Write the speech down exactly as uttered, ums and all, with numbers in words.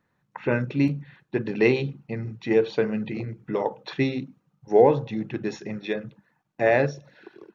Currently, the delay in J F seventeen Block three was due to this engine, as